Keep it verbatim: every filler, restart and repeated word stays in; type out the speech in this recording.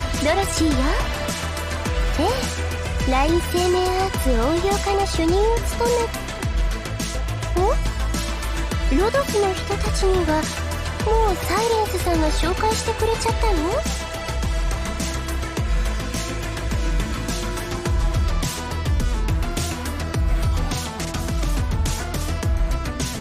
ドロシーよ。ええ、ライン生命アーツ応用課の主任を務め。お？ロドスの人たちにはもうサイレンスさんが紹介してくれちゃったの？